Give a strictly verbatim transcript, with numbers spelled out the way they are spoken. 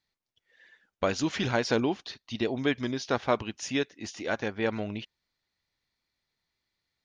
Bei so viel heißer Luft, die der Umweltminister fabriziert, ist die Erderwärmung nicht